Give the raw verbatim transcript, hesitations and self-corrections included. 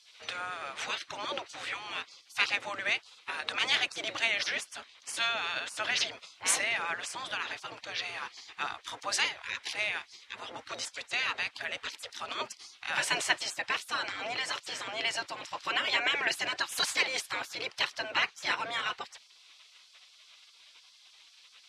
de voir comment nous pouvions faire évoluer euh, de manière équilibrée et juste ce, euh, ce régime. C'est euh, le sens de la réforme que j'ai euh, proposée, après euh, avoir beaucoup discuté avec euh, les parties prenantes. Euh, ça ne satisfait personne, hein, ni les artisans, ni les auto-entrepreneurs. Il y a même le sénateur socialiste, hein, Philippe Kartenbach, qui a remis un rapport